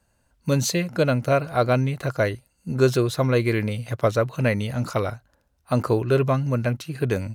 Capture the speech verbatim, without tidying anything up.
मोनसे गोनांथार आगाननि थाखाय गोजौ सामलायगिरिनि हेफाजाब होनायनि आंखालआ आंखौ लोरबां मोन्दांथि होदों।